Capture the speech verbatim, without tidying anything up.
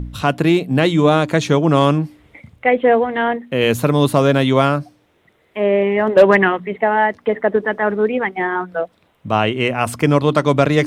Jatri, Naiua, kaixo egunon. Kaixo egunon. E, zer modu zaude, Naiua? E, ondo, bueno, pizka bat kezkatuta eta urduri, baina ondo. Bai, e, azken ordutako berriek